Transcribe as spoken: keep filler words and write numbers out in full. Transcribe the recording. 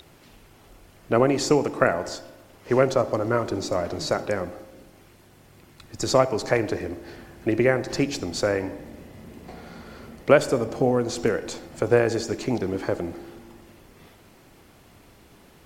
Now when he saw the crowds, he went up on a mountainside and sat down. His disciples came to him, and he began to teach them, saying, "Blessed are the poor in spirit, for theirs is the kingdom of heaven.